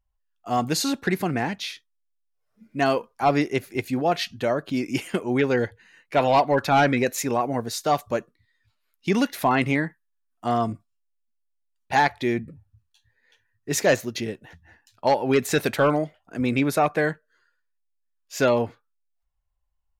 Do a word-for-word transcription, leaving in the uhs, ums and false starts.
Um, this was a pretty fun match. Now, if if you watch Dark, you, you, Wheeler got a lot more time and you get to see a lot more of his stuff, but he looked fine here. Um, Pac, dude, this guy's legit. Oh, we had Sith Eternal. I mean, he was out there. So,